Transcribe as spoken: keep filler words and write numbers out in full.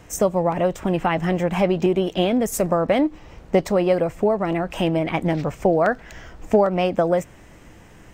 Silverado twenty-five hundred heavy duty and the Suburban. The Toyota four runner came in at number four. Four made the list.